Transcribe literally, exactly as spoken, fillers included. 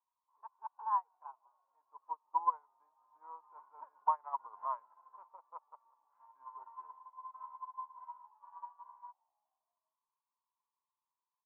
Need to put two and these zeros and then it's my number, nine. It's okay.